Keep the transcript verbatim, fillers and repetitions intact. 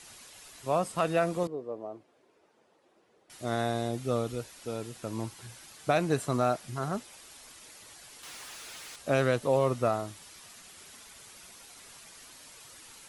Valla salyangoz o zaman. Ee, doğru doğru tamam. Ben de sana Hı. Evet oradan.